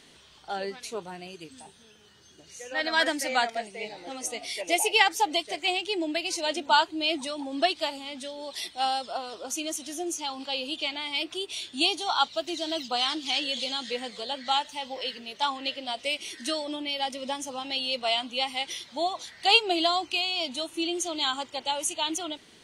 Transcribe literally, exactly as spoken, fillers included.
शोभा नहीं देता। धन्यवाद हमसे बात करने के लिए। नमस्ते। जैसे कि आप सब देख सकते हैं कि मुंबई के शिवाजी पार्क में जो मुंबईकर हैं, जो सीनियर सिटीजन्स हैं, उनका यही कहना है कि ये जो आपत्तिजनक बयान है ये देना बेहद गलत बात है। वो एक नेता होने के नाते जो उन्होंने राज्य विधानसभा में ये बयान दिया है वो कई महिलाओं के जो फीलिंग्स है उन्हें आहत करता है। इसी कारण से उन्हें